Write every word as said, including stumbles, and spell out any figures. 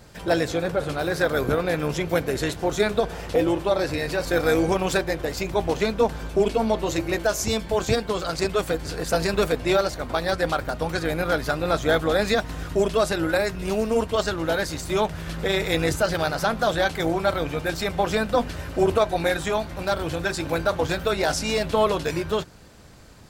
Las lesiones personales se redujeron en un cincuenta y seis por ciento, el hurto a residencias se redujo en un setenta y cinco por ciento, hurto en motocicletas cien por ciento, están siendo, están siendo efectivas las campañas de marcatón que se vienen realizando en la ciudad de Florencia, hurto a celulares, ni un hurto a celular existió eh, en esta Semana Santa, o sea que hubo una reducción del cien por ciento, hurto a comercio una reducción del cincuenta por ciento y así en todos los delitos.